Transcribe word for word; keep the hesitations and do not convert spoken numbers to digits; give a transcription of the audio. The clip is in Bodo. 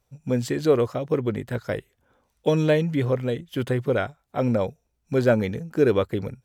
मोनसे जर'खा फोर्बोनि थाखाय अनलाइन बिहरनाय जुथाइफोरा आंनाव मोजाङैनो गोरोबाखैमोन।